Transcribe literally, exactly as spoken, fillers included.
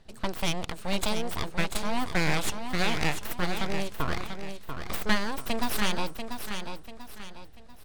Sequencing of regions of virtual Earth via X one seventy-four. A small, single-sided, single-sided, single-sided, single-sided.